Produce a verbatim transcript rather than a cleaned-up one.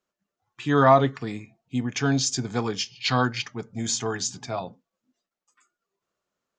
Periodically, he returns to the village charged with new stories to tell.